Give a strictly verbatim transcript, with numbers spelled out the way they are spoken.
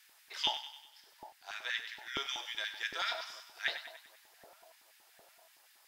écran avec le nom du navigateur.